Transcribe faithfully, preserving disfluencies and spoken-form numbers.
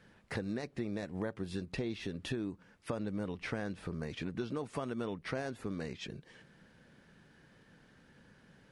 connecting that representation to fundamental transformation. If there's no fundamental transformation,